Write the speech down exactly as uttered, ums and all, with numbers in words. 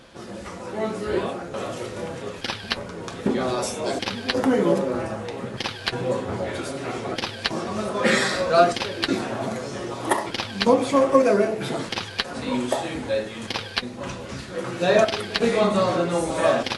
Oh, they're right. They are, the big ones are the normal size.